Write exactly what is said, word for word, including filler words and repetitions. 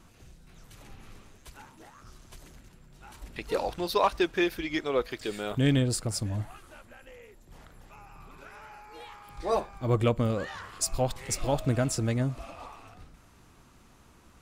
Kriegt ihr auch nur so acht D P für die Gegner oder kriegt ihr mehr? Nee, nee, das ist ganz normal. Wow. Aber glaub mir, es braucht, es braucht eine ganze Menge.